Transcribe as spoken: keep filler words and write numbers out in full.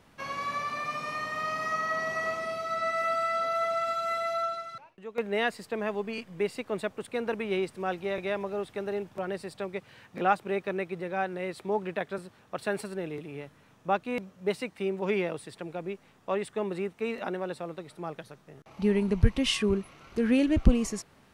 जो कि नया सिस्टम है वो भी बेसिक कॉन्सेप्ट उसके अंदर भी यही इस्तेमाल किया गया, मगर उसके अंदर इन पुराने सिस्टम के ग्लास ब्रेक करने की जगह नए स्मोक डिटेक्टर्स और सेंसर्स ने ले ली है। बाकी बेसिक थीम वही है उस सिस्टम का भी, और इसको हम मजीद कई आने वाले सालों तक इस्तेमाल कर सकते हैं। During the British rule the railway police